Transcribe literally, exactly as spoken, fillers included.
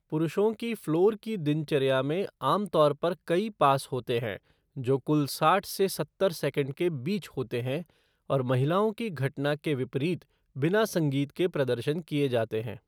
पुरुषों की फ़्लोर की दिनचर्या में आम तौर पर कई पास होते हैं, जो कुल साठ से सत्तर सेकंड के बीच होते हैं, और महिलाओं की घटना के विपरीत बिना संगीत के प्रदर्शन किए जाते हैं।